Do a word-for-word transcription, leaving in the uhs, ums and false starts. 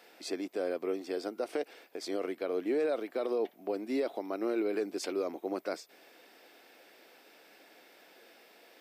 Oficialista de la provincia de Santa Fe, el señor Ricardo Olivera. Ricardo, buen día. Juan Manuel Belén, te saludamos. ¿Cómo estás?